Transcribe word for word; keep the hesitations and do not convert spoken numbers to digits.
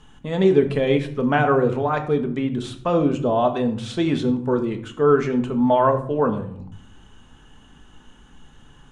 In either case, the matter is likely to be disposed of in season for the excursion tomorrow forenoon.